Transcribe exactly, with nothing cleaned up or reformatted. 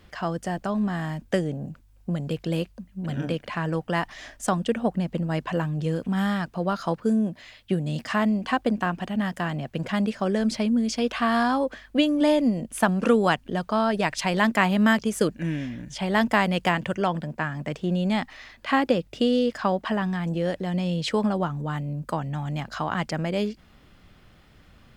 เขาจะต้องมาตื่นเหมือนเด็กเล็กเหมือนเด็กทารกและ สองจุดหก เนี่ยเป็นวัยพลังเยอะมากเพราะว่าเขาเพิ่งอยู่ในขั้นถ้าเป็นตามพัฒนาการเนี่ยเป็นขั้นที่เขาเริ่มใช้มือใช้เท้าวิ่งเล่นสำรวจแล้วก็อยากใช้ร่างกายให้มากที่สุดใช้ร่างกายในการทดลองต่างๆแต่ทีนี้เนี่ยถ้าเด็กที่เขาพลังงานเยอะแล้วในช่วงระหว่างวันก่อนนอนเนี่ยเขาอาจจะไม่ได้